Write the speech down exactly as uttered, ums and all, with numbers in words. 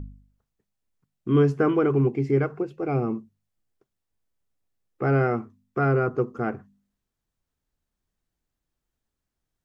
No es tan bueno como quisiera, pues, para, para, para tocar.